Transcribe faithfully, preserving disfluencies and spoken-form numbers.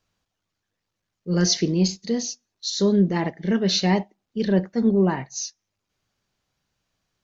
Les finestres són d'arc rebaixat i rectangulars.